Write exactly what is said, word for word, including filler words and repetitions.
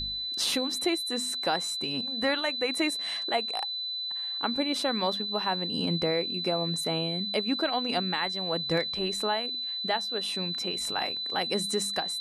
Shrooms taste disgusting. They're like, they taste like, I'm pretty sure most people haven't eaten dirt. You get what I'm saying? If you could only imagine what dirt tastes like, that's what shroom tastes like. Like, it's disgusting.